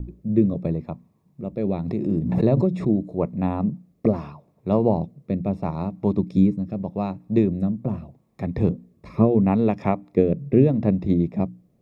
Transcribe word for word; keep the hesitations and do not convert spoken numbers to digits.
ดึงออกไปเลยครับแล้วไปวางที่อื่นแล้วก็ชูขวดน้ำเปล่าแล้วบอกเป็นภาษาโปรตุเกสนะครับบอกว่าดื่มน้ำเปล่ากันเถอะเท่านั้นแหละครับเกิดเรื่องทันทีครับ